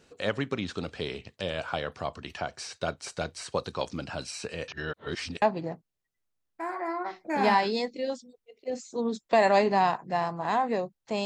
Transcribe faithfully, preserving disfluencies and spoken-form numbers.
Everybody's going to pay uh, higher property tax. That's that's what the government has uh, urged. Maravilha. Caraca! E aí, entre os, entre os, os super-heróis da, da Marvel, tem